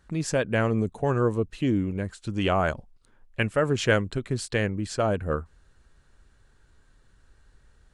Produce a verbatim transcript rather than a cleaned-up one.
He sat down in the corner of a pew next to the aisle, and Feversham took his stand beside her.